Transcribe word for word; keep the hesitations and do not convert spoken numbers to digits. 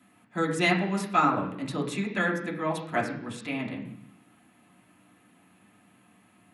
Her example was followed until two-thirds of the girls present were standing.